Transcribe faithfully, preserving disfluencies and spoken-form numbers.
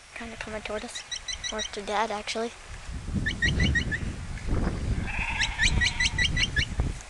Kind of coming toward us. Or to Dad, actually.